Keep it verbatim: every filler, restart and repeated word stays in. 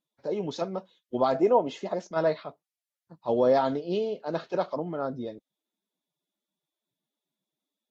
اي مسمى. وبعدين هو مش في حاجه اسمها لائحه. هو يعني ايه انا اخترع قانون من عندي يعني؟